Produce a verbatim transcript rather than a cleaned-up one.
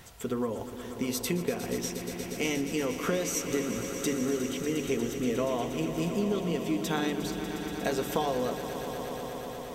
for the role, these two guys. And you know, Chris didn't didn't really communicate with me at all. He, he emailed me a few times as a follow-up,